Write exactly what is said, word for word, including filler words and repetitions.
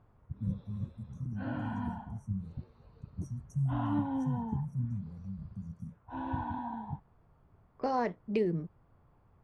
ก็ดื่ม